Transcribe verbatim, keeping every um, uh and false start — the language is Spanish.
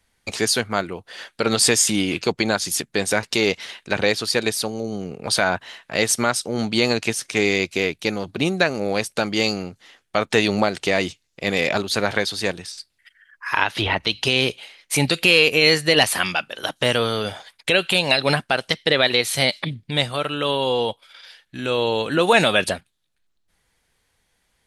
que eso es malo. Pero no sé si, ¿qué opinas? Si se- pensás que las redes sociales son un, o sea, es más un bien el que es que, que, que nos brindan o es también parte de un mal que hay en, eh, al usar las redes sociales. Ah, fíjate que siento que es de las ambas, ¿verdad? Pero creo que en algunas partes prevalece mejor lo, lo, lo bueno, ¿verdad?